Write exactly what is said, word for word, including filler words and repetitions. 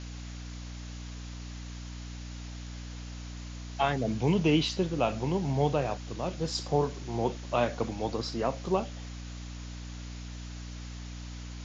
Aynen bunu değiştirdiler. Bunu moda yaptılar ve spor mod ayakkabı modası yaptılar.